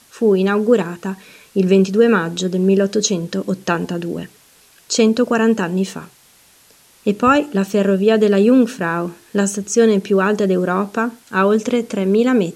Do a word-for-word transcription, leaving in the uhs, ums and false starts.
Fu inaugurata il ventidue maggio del milleottocentottantadue, centoquaranta anni fa. E poi la ferrovia della Jungfrau, la stazione più alta d'Europa, a oltre tremila metri